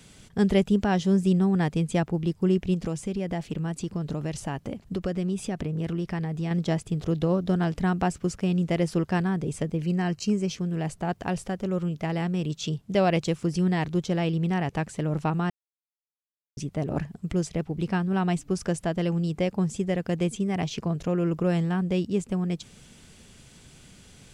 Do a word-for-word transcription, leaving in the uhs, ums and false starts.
Între timp a ajuns din nou în atenția publicului printr-o serie de afirmații controversate. După demisia premierului canadian Justin Trudeau, Donald Trump a spus că e în interesul Canadei să devină al cincizeci și unulea stat al Statelor Unite ale Americii, deoarece fuziunea ar duce la eliminarea taxelor vamale. În plus, republicanul a mai spus că Statele Unite consideră că deținerea și controlul Groenlandei este un necesar.